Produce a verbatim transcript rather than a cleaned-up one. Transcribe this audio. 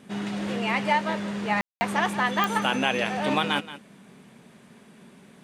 ini aja Pak, ya salah standar lah. Standar ya, cuman anak